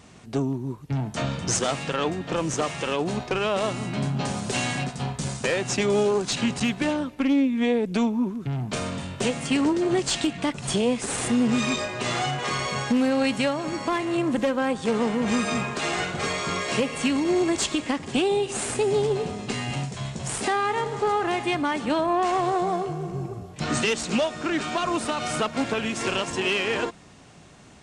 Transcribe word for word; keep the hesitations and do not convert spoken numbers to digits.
Завтра утром, завтра утром эти улочки тебя приведут. Эти улочки так тесны, мы уйдем по ним вдвоем. Эти улочки как песни в старом городе моем. Здесь в мокрых парусах запутались рассвет.